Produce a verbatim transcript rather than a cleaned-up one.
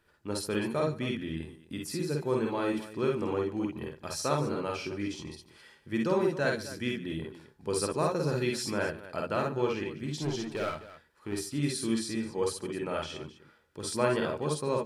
на сторінках Біблії, і ці закони мають вплив на майбутнє, а саме на нашу вічність. Відомий текст з Біблії: «Бо заплата за гріх – смерть, а дар Божий – вічне життя в Христі Ісусі Господі нашим». Послання апостола